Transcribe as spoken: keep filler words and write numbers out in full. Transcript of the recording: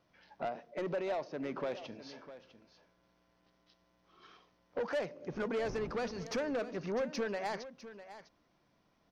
Uh, anybody else have any questions? Okay, if nobody has any questions, turn up, if you would turn to Acts.